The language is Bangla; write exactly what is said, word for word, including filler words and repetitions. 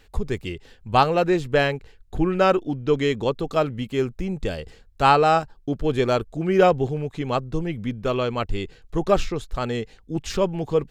পক্ষ থেকে বাংলাদেশ ব্যাংক খুলনার উদ্যোগে গতকাল বিকেল তিনটায় তালা উপজেলার কুমিরা বহুমুখী মাধ্যমিক বিদ্যালয় মাঠে প্রকাশ্য স্থানে উৎসবমুখর